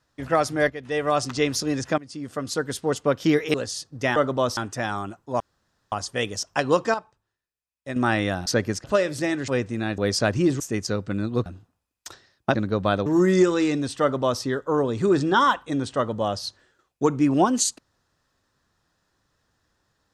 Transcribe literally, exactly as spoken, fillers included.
Across America, Dave Ross and James Salinas coming to you from Circus Sportsbook here in down Struggle Bus downtown Las Vegas. I look up and my uh, it's like it's play of Xander Schauffele at the United Wayside. He is States Open. And look, I'm going to go by the really in the Struggle Bus here early. Who is not in the Struggle Bus would be one. St-